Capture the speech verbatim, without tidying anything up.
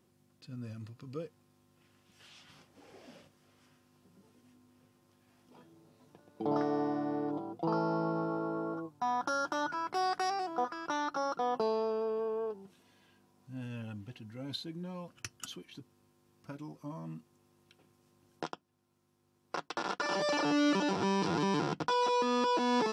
Turn the amp up a bit. A bit of dry signal. Switch the pedal on.